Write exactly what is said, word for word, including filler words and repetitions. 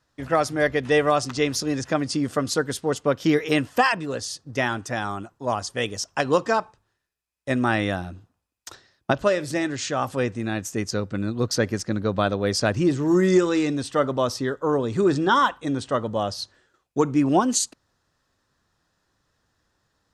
Across America, Dave Ross and James Salinas coming to you from Circa Sportsbook here in fabulous downtown Las Vegas. I look up in my uh, my play of Xander Schauffele at the United States Open, and it looks like it's going to go by the wayside. He is really in the struggle bus here early. Who is not in the struggle bus would be one st-